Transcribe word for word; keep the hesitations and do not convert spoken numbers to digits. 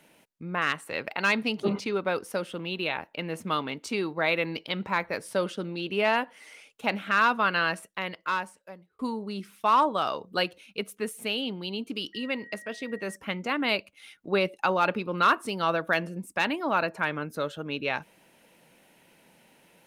Massive, and I'm thinking too about social media in this moment too, right? And the impact that social media can have on us and us and who we follow. Like it's the same. We need to be even, especially with this pandemic, with a lot of people not seeing all their friends and spending a lot of time on social media.